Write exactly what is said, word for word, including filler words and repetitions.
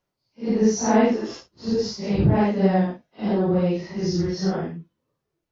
He decided to stay right there and await his return.